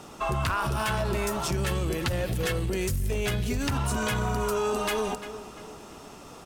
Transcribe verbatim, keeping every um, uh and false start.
I'll endure in everything you do.